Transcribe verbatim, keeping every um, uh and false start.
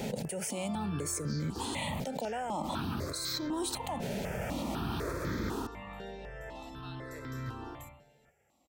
女性なんですよね。だからその人たち